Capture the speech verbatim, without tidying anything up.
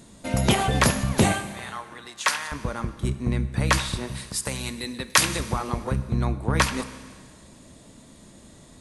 But I'm getting impatient, staying independent while I'm waiting on greatness.